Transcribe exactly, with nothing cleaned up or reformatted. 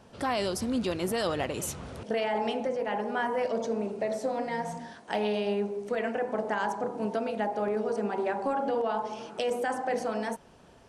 de doce millones de dólares. Realmente llegaron más de ocho mil personas, eh, fueron reportadas por punto migratorio José María Córdoba. Estas personas